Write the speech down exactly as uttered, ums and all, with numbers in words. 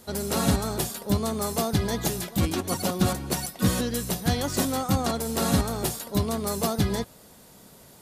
Ona ne var ne Türkiye'yi bakanlar, tüpürüp hayasına ağrına. Ona ne var ne